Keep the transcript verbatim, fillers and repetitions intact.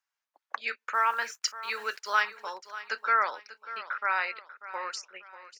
You promised you would blindfold the girl, he cried hoarsely.